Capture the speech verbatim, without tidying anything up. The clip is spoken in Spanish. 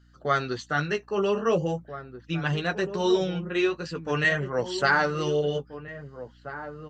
Cuando están de color rojo, imagínate todo un río que se pone rosado,